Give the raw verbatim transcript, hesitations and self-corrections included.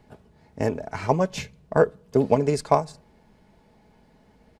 And how much are one of these cost?